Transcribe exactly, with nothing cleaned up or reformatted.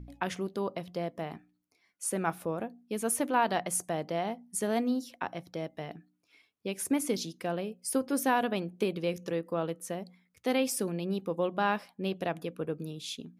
a žlutou F D P. Semafor je zase vláda S P D, Zelených a F D P. Jak jsme si říkali, jsou to zároveň ty dvě trojkoalice, které jsou nyní po volbách nejpravděpodobnější.